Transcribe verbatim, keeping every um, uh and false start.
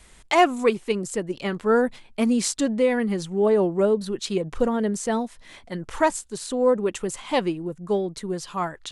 "Everything," said the emperor, and he stood there in his royal robes which he had put on himself, and pressed the sword which was heavy with gold to his heart.